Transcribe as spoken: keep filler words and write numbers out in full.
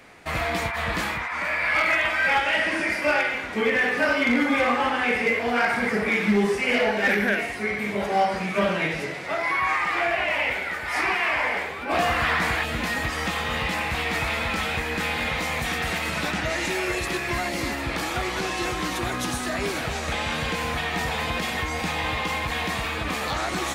now let's just explain. We're going to tell you who we are nominated on our Twitter feed. You will see it on there. The next three people are to be nominated.